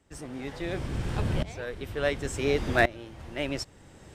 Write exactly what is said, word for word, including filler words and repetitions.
It's in YouTube. Okay. So if you like to see it, my name is